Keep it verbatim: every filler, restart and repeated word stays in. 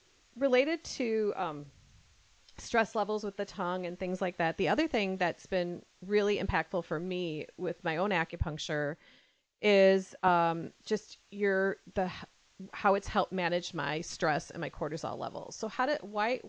related to um, stress levels with the tongue and things like that, the other thing that's been really impactful for me with my own acupuncture is um, just your the how it's helped manage my stress and my cortisol levels. So how do why